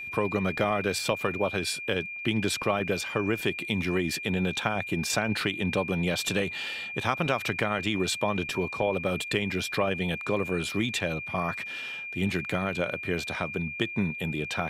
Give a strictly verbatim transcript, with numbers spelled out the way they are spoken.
programme Garda suffered what is uh, being described as horrific injuries in an attack in Santry in Dublin yesterday. It happened after Gardaí responded to a call about dangerous driving at Gulliver's Retail Park. The injured Garda appears to have been bitten in the attack.